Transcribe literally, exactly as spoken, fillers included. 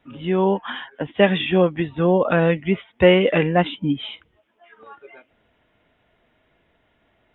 Dio, Sergio Buso, euh, Giuseppe Lachini.